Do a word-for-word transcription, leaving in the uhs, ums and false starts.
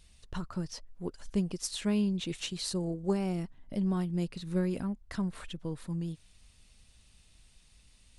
Puckett would think it strange if she saw where, and might make it very uncomfortable for me.